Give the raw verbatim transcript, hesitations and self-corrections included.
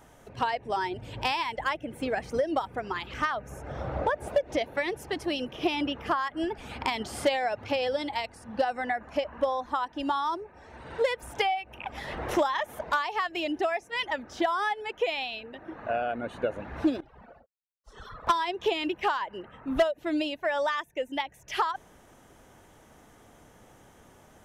pipeline, and I can see Rush Limbaugh from my house. What's the difference between Candy Cotton and Sarah Palin, ex-Governor Pitbull hockey mom? Lipstick! Plus, I have the endorsement of John McCain. Uh, no, she doesn't. Hmm. I'm Candy Cotton. Vote for me for Alaska's next top